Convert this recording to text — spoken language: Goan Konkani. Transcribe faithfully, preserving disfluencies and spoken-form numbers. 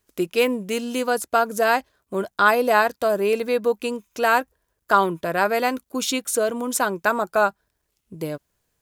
ताकतिकेन दिल्ली वचपाक जाय म्हूण आयल्यार तो रेल्वे बूकिंग क्लार्क कावंटरावेल्यान कुशीक सर म्हूण सांगता म्हाका. देव